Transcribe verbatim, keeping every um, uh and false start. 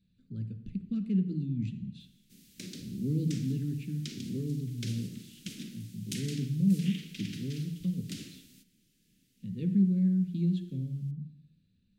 like a pickpocket of illusions. The world of literature, the world of morals, and from the world of morals to the world of politics. And everywhere he has gone,